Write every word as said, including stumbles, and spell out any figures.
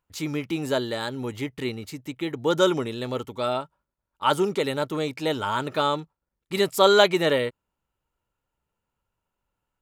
ची मीटिंग जाल्ल्यान म्हजी ट्रेनीची तिकेट बदल म्हणिल्लें मरे तुका? आजून केलें ना तुवें इतलें ल्हान काम? कितें चल्लां कितें रे?